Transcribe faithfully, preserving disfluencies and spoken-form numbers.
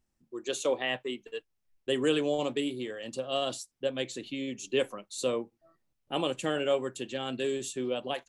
we're just so happy that they really want to be here. And to us, that makes a huge difference. So I'm going to turn it over to John Deuce, who I'd like